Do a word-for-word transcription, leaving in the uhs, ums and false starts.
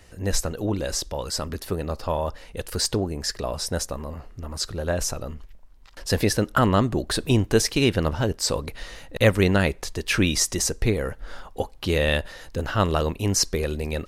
nästan oläsbar, så han blev tvungen att ha ett förstoringsglas nästan när man skulle läsa den. Sen finns det en annan bok som inte är skriven av Herzog, Every Night the Trees Disappear, och eh, den handlar om inspelningen